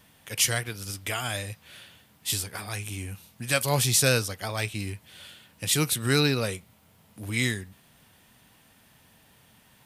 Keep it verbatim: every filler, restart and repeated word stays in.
attracted to this guy. She's like, I like you. That's all she says, like, I like you. And she looks really, like, weird.